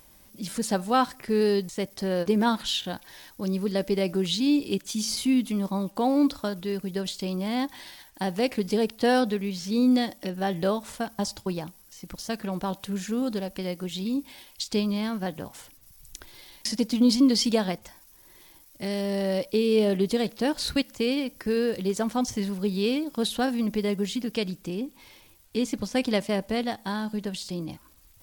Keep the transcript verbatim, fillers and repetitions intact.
Il faut savoir que cette démarche au niveau de la pédagogie est issue d'une rencontre de Rudolf Steiner avec le directeur de l'usine Walldorf Astroia. C'est pour ça que l'on parle toujours de la pédagogie Steiner-Walldorf. C'était une usine de cigarettes. Euh, et le directeur souhaitait que les enfants de ses ouvriers reçoivent une pédagogie de qualité. Et c'est pour ça qu'il a fait appel à Rudolf Steiner.